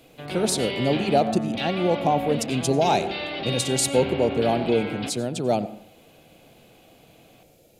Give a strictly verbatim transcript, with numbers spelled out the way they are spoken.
Cursor in the lead up to the annual conference in July. Ministers spoke about their ongoing concerns around